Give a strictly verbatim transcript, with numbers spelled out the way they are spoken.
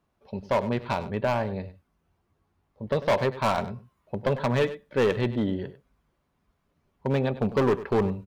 ผมสอบไม่ผ่านไม่ได้ไงผมต้องสอบให้ผ่านผมต้องทำให้เกรดให้ดีเพราะไม่งั้นผมก็หลุดทุน